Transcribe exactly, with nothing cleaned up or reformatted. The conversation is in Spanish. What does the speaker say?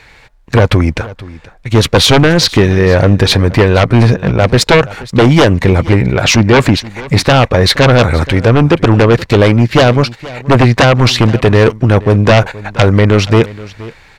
gratuita. Aquellas personas que antes se metían en la, en la App Store veían que la, la suite de Office estaba para descargar gratuitamente, pero una vez que la iniciamos necesitábamos siempre tener una cuenta al menos de